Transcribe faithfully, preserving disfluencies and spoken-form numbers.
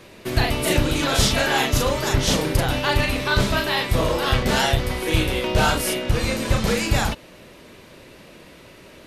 手振りはしかない冗談ショータイム上がり半端ない フォーアンドナイン Feeling bouncing Boogie with your boogie